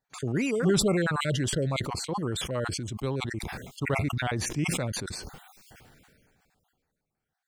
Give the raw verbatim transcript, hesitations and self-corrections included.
career. Here's what Aaron Rodgers told Michael Silver as far as his ability to recognize defenses.